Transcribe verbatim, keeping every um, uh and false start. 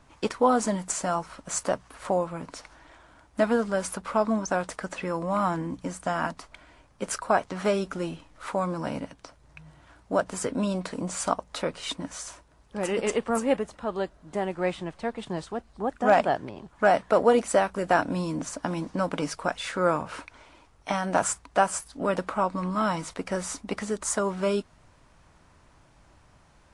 It was in itself a step forward. Nevertheless, the problem with Article three oh one is that it's quite vaguely formulated. What does it mean to insult Turkishness? Right, it's, it, it prohibits public denigration of Turkishness. What, what does right, that mean? Right, but what exactly that means, I mean, nobody's quite sure of. And that's that's where the problem lies, because because it's so vague.